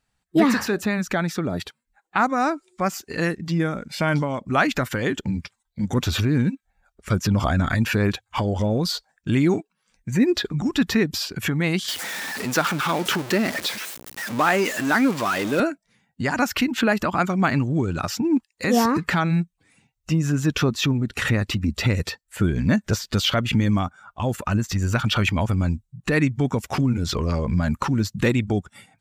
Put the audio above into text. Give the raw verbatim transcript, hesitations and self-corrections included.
Witze ja. zu erzählen ist gar nicht so leicht. Aber was äh, dir scheinbar leichter fällt, und um Gottes Willen, falls dir noch einer einfällt, hau raus, Leo, sind gute Tipps für mich in Sachen How to Dad. Bei Langeweile, ja, das Kind vielleicht auch einfach mal in Ruhe lassen. Es ja. kann diese Situation mit Kreativität füllen. Ne? Das, das schreibe ich mir immer auf. Alles diese Sachen schreibe ich mir auf in mein Daddy Book of Coolness oder mein cooles Daddy Book.